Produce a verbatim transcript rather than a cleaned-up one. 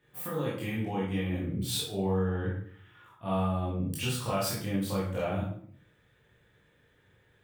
For like Game Boy games or um, just classic games like that.